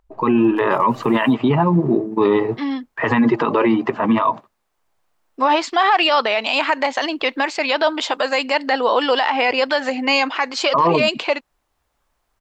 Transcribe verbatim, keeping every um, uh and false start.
كل عنصر يعني فيها، امم. وبحيث ان انت تقدري تفهميها اكتر. وهي اسمها رياضة، يعني اي حد هيسألني انت بتمارسي رياضة مش هبقى زي جردل واقول له لا هي رياضة ذهنية محدش يقدر اه، ينكر.